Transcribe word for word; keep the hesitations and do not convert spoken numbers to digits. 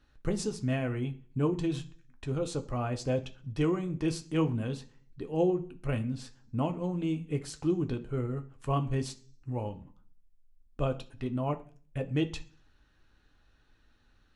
Princess Mary noticed to her surprise that during this illness, the old prince not only excluded her from his room, but did not admit